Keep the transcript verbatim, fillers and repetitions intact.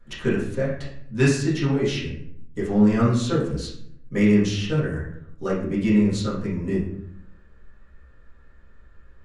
which could affect this situation, if only on the surface, made him shudder like the beginning of something new.